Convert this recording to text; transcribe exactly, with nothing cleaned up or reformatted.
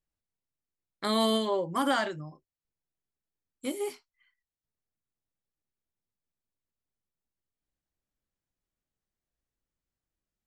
おー、まだあるの？えー、